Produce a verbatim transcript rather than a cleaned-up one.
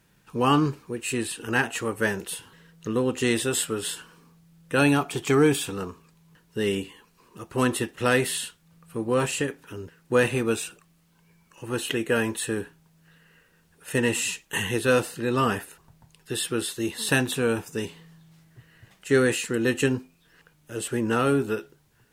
One which is an actual event. The Lord Jesus was going up to Jerusalem, the appointed place for worship, and where he was obviously going to finish his earthly life. This was the centre of the Jewish religion, as we know that